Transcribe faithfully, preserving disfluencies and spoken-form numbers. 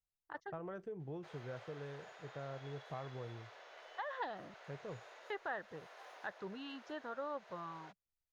আচ্ছা। তার মানে তুমি বলছো যে আসলে এটা নিয়ে পারবো আমি, হ্যাঁ হ্যাঁ, তাই তো? সে পারবে। আর তুমি এই যে ধরো